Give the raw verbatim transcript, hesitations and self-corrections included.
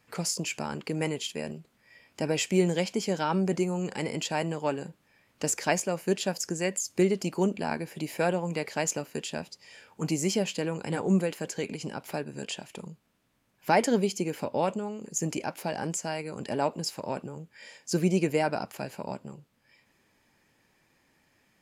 kostensparend gemanagt werden. Dabei spielen rechtliche Rahmenbedingungen eine entscheidende Rolle. Das Kreislaufwirtschaftsgesetz bildet die Grundlage für die Förderung der Kreislaufwirtschaft und die Sicherstellung einer umweltverträglichen Abfallbewirtschaftung. Weitere wichtige Verordnungen sind die Abfallanzeige- und Erlaubnisverordnung sowie die Gewerbeabfallverordnung.